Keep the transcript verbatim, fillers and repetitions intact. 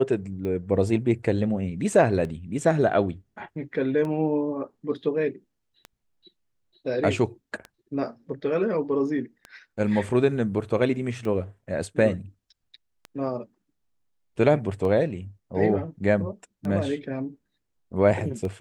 البرازيل بيتكلموا ايه؟ دي سهلة، دي دي سهلة قوي. بيتكلموا برتغالي تقريبا. اشك. لا، برتغالي او برازيلي. المفروض ان البرتغالي دي مش لغة، هي لا اسباني. لا لا. طلع برتغالي. اوه ايوه، جامد. آه، عيب ماشي. عليك يا عم. واحد صفر